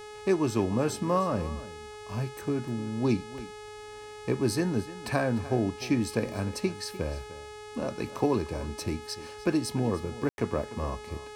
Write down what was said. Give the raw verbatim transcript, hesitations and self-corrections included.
It was almost mine. I could weep. It was in the Town Hall Tuesday Antiques Fair. Well, they call it antiques, but it's more of a bric-a-brac market.